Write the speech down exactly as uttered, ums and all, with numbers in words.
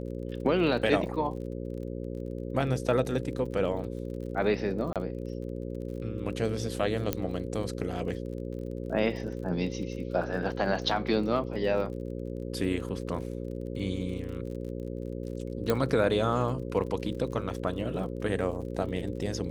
Bueno, el Atlético. Pero, bueno, está el Atlético, pero... A veces, ¿no? A veces. Muchas veces fallan los momentos clave. Eso también sí, sí pasa. Hasta en las Champions, ¿no? Han fallado. Sí, justo. Y yo me quedaría por poquito con la Española, pero también tiene su